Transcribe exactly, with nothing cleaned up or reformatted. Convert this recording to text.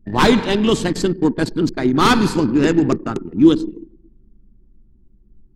White Anglo Saxon Protestants का ईमान इस वक्त जो है वो बरतानिया यूएस में।